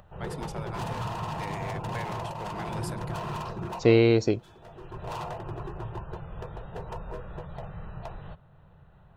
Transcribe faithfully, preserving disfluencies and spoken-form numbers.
vais más adelante, eh, verlos por lo menos de cerca. Sí, sí.